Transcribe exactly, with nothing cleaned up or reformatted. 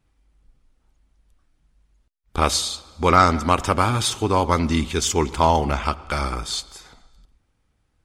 پس بلند مرتبه است خداوندی که سلطان حق است.